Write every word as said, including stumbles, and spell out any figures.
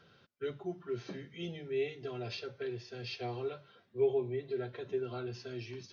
Le couple fut inhumé dans la chapelle Saint-Charles-Borromée de la cathédrale Saint-Just.